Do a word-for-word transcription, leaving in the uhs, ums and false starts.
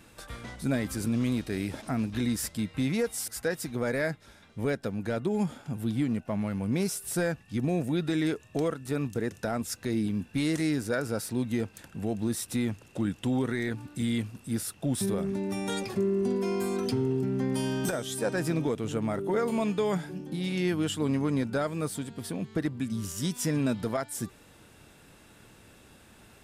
Знаете, знаменитый английский певец. Кстати говоря, в этом году, в июне, по-моему, месяце, ему выдали орден Британской империи за заслуги в области культуры и искусства. Да, шестьдесят один год уже Марку Элмонду, и вышло у него недавно, судя по всему, приблизительно двадцать